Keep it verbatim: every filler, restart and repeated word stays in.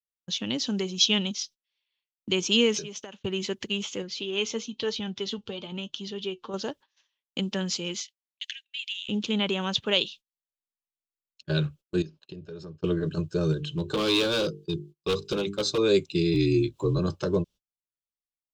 emociones son decisiones. Decides si estar feliz o triste o si esa situación te supera en X o Y cosa. Entonces, yo creo que me iría- inclinaría más por ahí. Claro, oye, qué interesante lo que planteas. De hecho, nunca me había eh, puesto en el caso de que cuando uno está con